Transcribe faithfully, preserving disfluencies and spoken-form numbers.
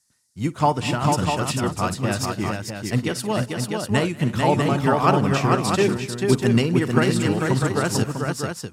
You call the shots on Schutzner Podcast Q. And guess what? Guess what? Now you can call them on your auto insurance too, with the Name Your Price tool from Progressive.